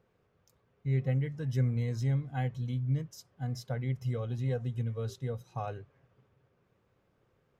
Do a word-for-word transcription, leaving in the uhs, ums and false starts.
He attended the gymnasium at Liegnitz and studied theology at the University of Halle.